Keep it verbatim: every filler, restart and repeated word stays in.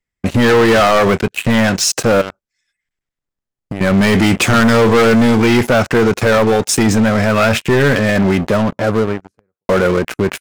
Here we are with a chance to, you know, maybe turn over a new leaf after the terrible season that we had last year, and we don't ever leave the state of Florida, which which